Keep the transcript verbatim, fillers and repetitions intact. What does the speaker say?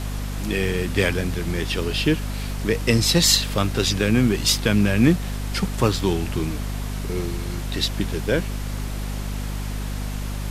değerlendirmeye çalışır ve ensest fantazilerinin ve istemlerinin çok fazla olduğunu tespit eder.